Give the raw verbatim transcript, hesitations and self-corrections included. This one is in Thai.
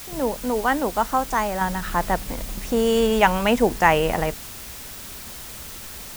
หนูหนูว่าหนูก็เข้าใจแล้วนะคะแต่พี่ยังไม่ถูกใจอะไร